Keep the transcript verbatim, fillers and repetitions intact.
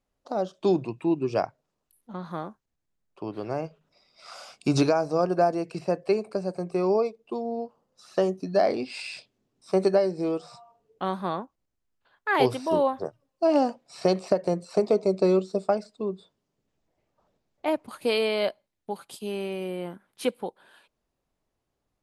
Tá, tudo, tudo já. Aham. Tudo, né? E de gasóleo daria aqui setenta, setenta e oito, cento e dez, cento e dez euros. Aham. Ah, é Ou de boa. seja, é, cento e setenta, cento e oitenta euros você faz tudo. É, porque. Porque. Tipo,